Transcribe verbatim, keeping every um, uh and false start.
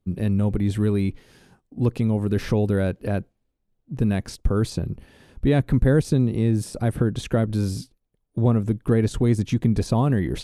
and nobody's really looking over their shoulder at, at the next person. But yeah, comparison is, I've heard described as one of the greatest ways that you can dishonor yourself.